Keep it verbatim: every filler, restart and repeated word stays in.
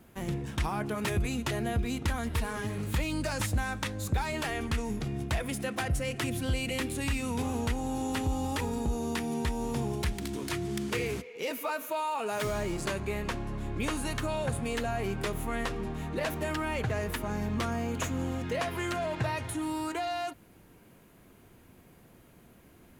Heart on the beat and a beat on time. Finger snap, skyline blue. Every step I take keeps leading to you. Hey, if I fall, I rise again. Music holds me like a friend. Left and right, I find my truth. Every road back to the